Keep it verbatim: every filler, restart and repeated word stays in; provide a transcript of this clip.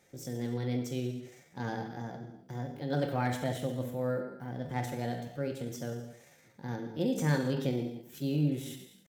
and then went into uh, uh, uh, another choir special before uh, the pastor got up to preach. And so um, anytime we can fuse